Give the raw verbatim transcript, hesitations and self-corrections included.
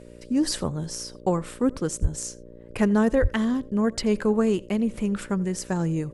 Usefulness or fruitlessness can neither add nor take away anything from this value,